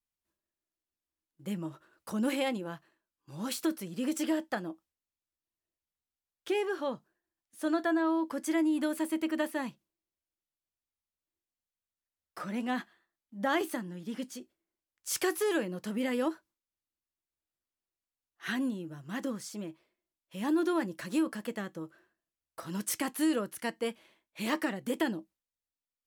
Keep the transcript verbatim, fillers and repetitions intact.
でもこの部屋にはもう一つ入り口があったの。警部補、その棚をこちらに移動させてください。これがだいさんの入り口、地下通路への扉よ。犯人は窓を閉め、部屋のドアに鍵をかけた後、この地下通路を使って部屋から出たの。